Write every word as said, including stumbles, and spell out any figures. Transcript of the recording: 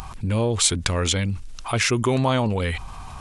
"No," said Tarzan. "I shall go my own way."